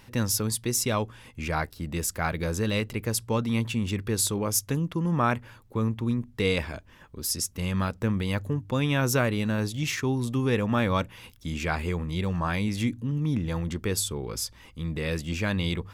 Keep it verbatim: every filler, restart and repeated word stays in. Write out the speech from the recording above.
atenção especial, já que descargas elétricas podem atingir pessoas tanto no mar quanto em terra. O sistema também acompanha as arenas de shows do Verão Maior, que já reuniram mais de um milhão de pessoas. Em dez de janeiro,